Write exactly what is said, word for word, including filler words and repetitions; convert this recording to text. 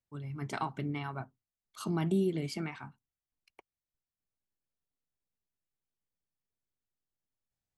ดูเลยมันจะออกเป็นแนวแบบคอมเมดี้เลยใช่ไหมคะ